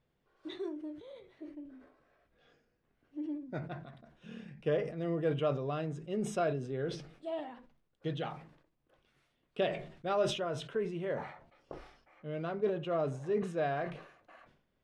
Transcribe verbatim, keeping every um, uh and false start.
Okay, and then we're going to draw the lines inside his ears. Yeah. Good job. Okay, now let's draw his crazy hair. And I'm going to draw a zigzag